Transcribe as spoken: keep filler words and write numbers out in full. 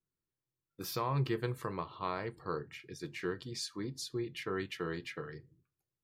The song given from a high perch is a jerky sweet sweet churry churry churry.